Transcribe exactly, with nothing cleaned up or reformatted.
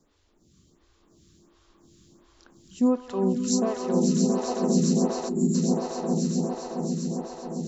ютуб салют